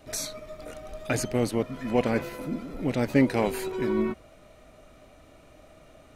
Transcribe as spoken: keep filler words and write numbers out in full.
I suppose what what I what I think of in